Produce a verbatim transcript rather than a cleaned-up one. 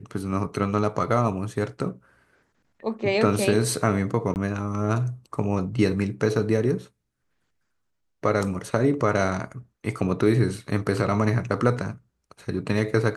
pues nosotros no la pagábamos, ¿cierto? Ok, ok. Entonces a mí mi papá me daba como diez mil pesos diarios para almorzar y para, y como tú dices, empezar a manejar la plata. O sea, yo tenía que sacar